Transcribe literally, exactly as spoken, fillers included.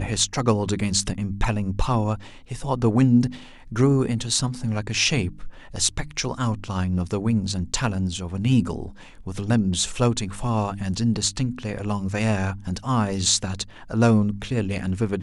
he struggled against the impelling power, he thought the wind grew into something like a shape, a spectral outline of the wings and talons of an eagle, with limbs floating far and indistinctly along the air, and eyes that, alone, clearly and vividly